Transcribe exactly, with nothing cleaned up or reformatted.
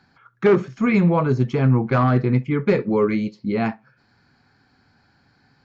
Go for three in one as a general guide, and if you're a bit worried, yeah,